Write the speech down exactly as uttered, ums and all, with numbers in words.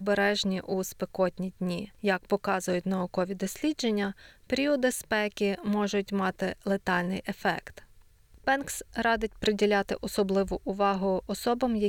Обережні у спекотні дні. Як показують наукові дослідження, періоди спеки можуть мати летальний ефект. Бенкс радить приділяти особливу увагу особам,